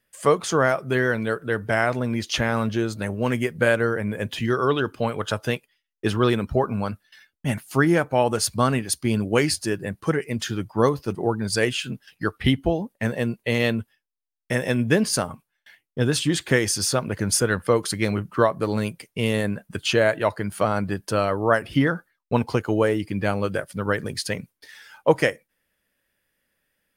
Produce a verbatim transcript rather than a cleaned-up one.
folks are out there and they're they're battling these challenges and they want to get better. And, and to your earlier point, which I think is really an important one, man, free up all this money that's being wasted and put it into the growth of the organization, your people, and and and and, and then some. You know, this use case is something to consider, folks. Again, we've dropped the link in the chat. Y'all can find it uh, right here. One click away, you can download that from the RateLinks team. Okay.